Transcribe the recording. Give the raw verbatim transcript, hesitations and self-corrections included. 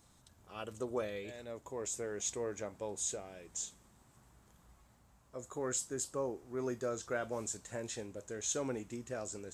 out of the way. And of course there is storage on both sides. Of course this boat really does grab one's attention, but there's so many details in this